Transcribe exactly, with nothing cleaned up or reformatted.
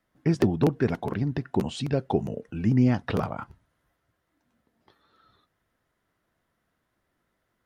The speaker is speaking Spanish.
Es deudor de la corriente conocida como línea clava.